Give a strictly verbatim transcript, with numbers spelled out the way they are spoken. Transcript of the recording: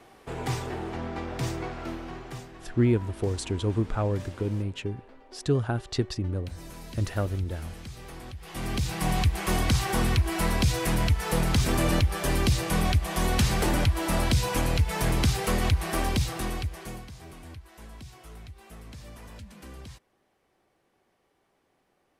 Three of the Forresters overpowered the good-natured, still half-tipsy Miller and held him down.